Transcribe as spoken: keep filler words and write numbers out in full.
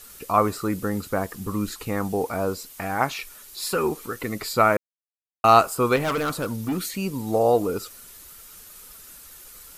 Obviously brings back Bruce Campbell as Ash. So freaking excited. Uh, so they have announced that Lucy Lawless